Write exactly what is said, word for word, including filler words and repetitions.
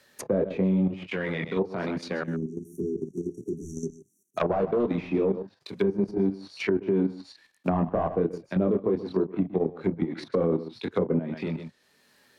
that change during a bill signing ceremony a liability shield to businesses, churches, nonprofits, and other places where people could be exposed to COVID nineteen.